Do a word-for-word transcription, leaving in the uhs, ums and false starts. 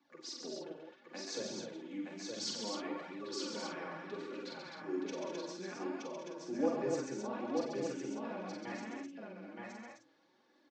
Store, assessment, you can describe, describe, different good jobs now. What is it like? What is it like?